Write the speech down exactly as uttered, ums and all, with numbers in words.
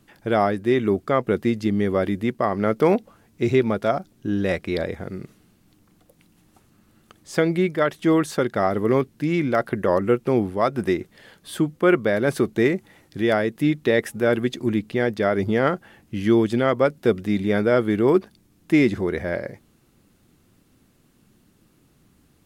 ਰਾਜ ਦੇ ਲੋਕਾਂ ਪ੍ਰਤੀ ਜ਼ਿੰਮੇਵਾਰੀ ਦੀ ਭਾਵਨਾ ਤੋਂ ਇਹ ਮਤਾ ਲੈ ਕੇ ਆਏ ਹਨ। ਸੰਘੀ ਗੱਠਜੋੜ ਸਰਕਾਰ ਵੱਲੋਂ ਤੀਹ ਲੱਖ ਡਾਲਰ ਤੋਂ ਵੱਧ ਦੇ ਸੁਪਰ ਬੈਲੈਂਸ ਉੱਤੇ ਰਿਆਇਤੀ ਟੈਕਸ ਦਰ ਵਿੱਚ ਉਲੀਕੀਆਂ ਜਾ ਰਹੀਆਂ ਯੋਜਨਾਬੱਧ ਤਬਦੀਲੀਆਂ ਦਾ ਵਿਰੋਧ ਤੇਜ਼ ਹੋ ਰਿਹਾ ਹੈ।